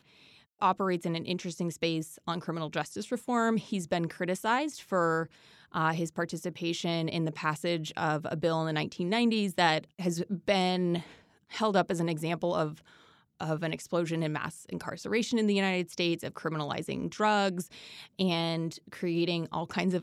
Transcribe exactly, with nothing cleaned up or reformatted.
operates in an interesting space on criminal justice reform. He's been criticized for uh, his participation in the passage of a bill in the nineteen nineties that has been held up as an example of of an explosion in mass incarceration in the United States, of criminalizing drugs and creating all kinds of